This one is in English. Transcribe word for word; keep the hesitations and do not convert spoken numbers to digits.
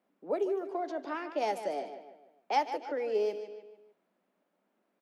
Where do you record your podcast at? At the crib.